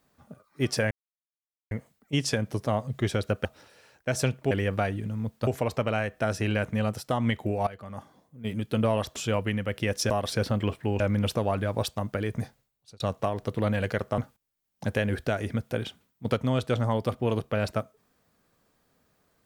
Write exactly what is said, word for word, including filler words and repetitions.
itse en, itse en tota, kysyä sitä. Tässä nyt puhelien väijynyt, mutta Buffalosta vielä heittää silleen, että niillä on tässä tammikuun aikana. Niin nyt on Dallas tosiaan Winnipeg, Jets ja Stars ja Saint Louis Blues ja Minnesota Wildia vastaan pelit, niin se saattaa olla, että tulee neljä kertaa. Et en yhtään ihmettelisi. Mutta noista, jos ne halutaan pudotuspeleistä